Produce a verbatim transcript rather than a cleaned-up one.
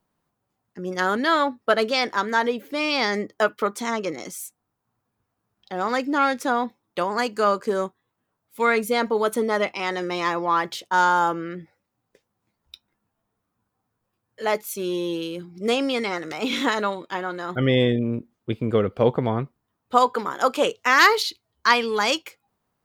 I mean, I don't know, but again, I'm not a fan of protagonists. I don't like Naruto, don't like Goku. For example, what's another anime I watch? Um, let's see. Name me an anime. I don't. I don't know. I mean, we can go to Pokemon. Pokemon. Okay, Ash. I like